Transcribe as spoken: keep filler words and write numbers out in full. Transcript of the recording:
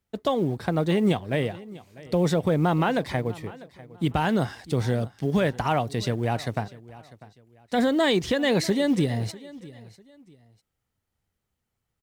动物看到这些鸟类呀、啊，都是会慢慢的开过去，一般呢就是不会打扰这些乌鸦吃饭。但是那一天那个时间点，